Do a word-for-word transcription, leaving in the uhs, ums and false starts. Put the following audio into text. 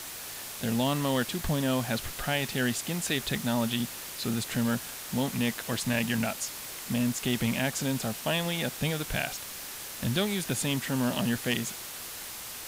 Their Lawnmower two point oh has proprietary skin-safe technology, so this trimmer won't nick or snag your nuts. Manscaping accidents are finally a thing of the past. And don't use the same trimmer on your face.